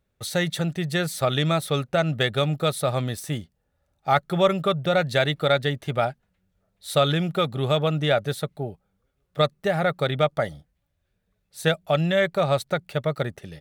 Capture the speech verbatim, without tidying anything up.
ଦର୍ଶାଇଛନ୍ତି ଯେ ସଲିମା ସୁଲତାନ ବେଗମଙ୍କ ସହ ମିଶି ଆକବରଙ୍କ ଦ୍ୱାରା ଜାରି କରାଯାଇଥିବା ସଲିମଙ୍କ ଗୃହବନ୍ଦୀ ଆଦେଶକୁ ପ୍ରତ୍ୟାହାର କରିବା ପାଇଁ ସେ ଅନ୍ୟ ଏକ ହସ୍ତକ୍ଷେପ କରିଥିଲେ ।